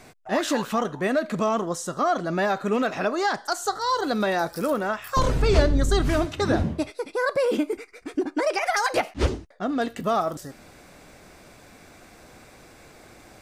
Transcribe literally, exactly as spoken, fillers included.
ايش الفرق بين الكبار والصغار لما ياكلون الحلويات؟ الصغار لما ياكلونها حرفيا يصير فيهم كذا. يا ربي ماني قادر اوقف. اما الكبار